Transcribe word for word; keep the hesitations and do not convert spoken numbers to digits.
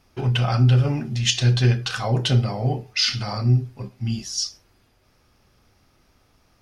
Unter anderem die Städte Trautenau, Schlan und Mies.